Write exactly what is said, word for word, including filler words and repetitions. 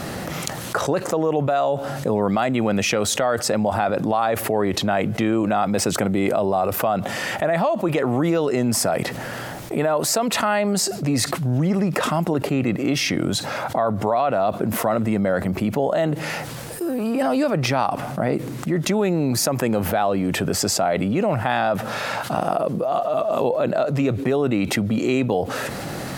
Click the little bell. It will remind you when the show starts, and we'll have it live for you tonight. Do not miss it. It's going to be a lot of fun. And I hope we get real insight. You know, sometimes these really complicated issues are brought up in front of the American people, and you know, you have a job, right? You're doing something of value to the society. You don't have uh, uh, uh, uh, the ability to be able